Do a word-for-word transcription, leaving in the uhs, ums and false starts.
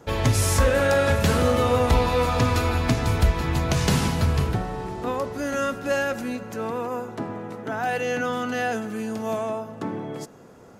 Serve the Lord. Open up every door, write it on every wall.